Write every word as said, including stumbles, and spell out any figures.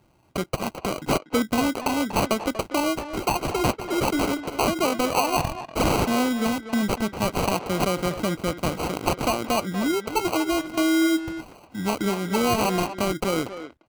What you'll wear on the paper.